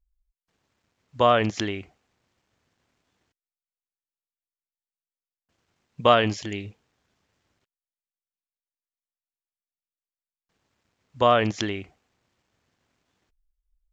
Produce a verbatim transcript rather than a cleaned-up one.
Barnsley, Barnsley, Barnsley,